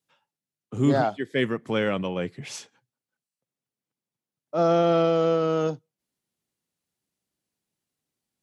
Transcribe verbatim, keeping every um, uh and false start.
Who, yeah. Who's your favorite player on the Lakers? Uh,